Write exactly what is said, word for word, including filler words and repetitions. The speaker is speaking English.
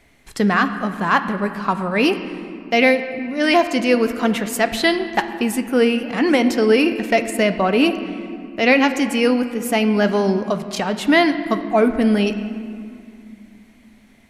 Aftermath of that, the recovery, they don't really have to deal with contraception that physically and mentally affects their body. They don't have to deal with the same level of judgment, of openly